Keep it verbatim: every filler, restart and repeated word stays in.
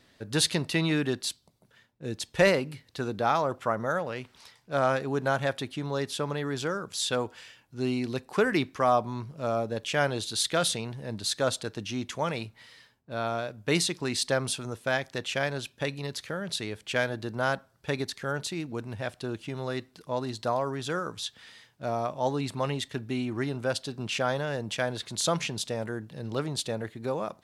discontinued its its peg to the dollar primarily, uh, it would not have to accumulate so many reserves. So the liquidity problem uh, that China is discussing and discussed at the G twenty uh, basically stems from the fact that China is pegging its currency. If China did not peg its currency, it wouldn't have to accumulate all these dollar reserves. Uh, all these monies could be reinvested in China, and China's consumption standard and living standard could go up.